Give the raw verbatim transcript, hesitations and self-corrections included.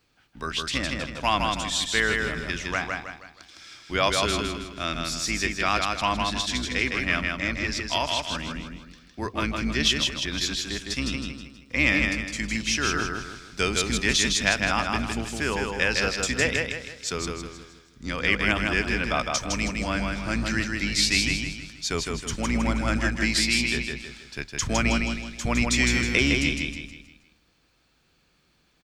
Verse ten, the promise to spare them his wrath. We also um, see that God's promises to Abraham and his offspring were unconditional, Genesis fifteen. And, to be sure, those conditions have not been fulfilled as of today. So, you know, Abraham lived in about twenty-one hundred B C. So from twenty-one hundred B C to, to twenty twenty-two A D,